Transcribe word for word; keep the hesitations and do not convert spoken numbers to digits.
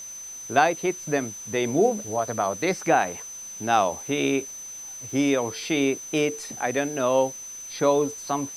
Light hits them, they move. What about this guy? Now, he, he or she, it, I don't know, shows some